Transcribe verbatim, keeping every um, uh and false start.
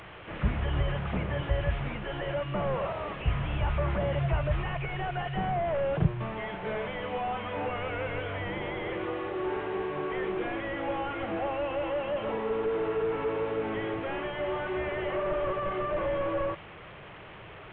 Squeeze a little, squeeze a little, squeeze a little more. Easy operator, come and knock it on my door. Is anyone worthy? Is anyone whole? Is anyone able?